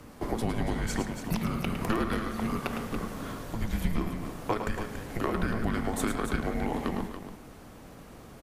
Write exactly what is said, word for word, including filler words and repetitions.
Masa bagaimana Islam? Gak ada. Begitu juga adik. Gak ada yang boleh maksain adik memeluk agama.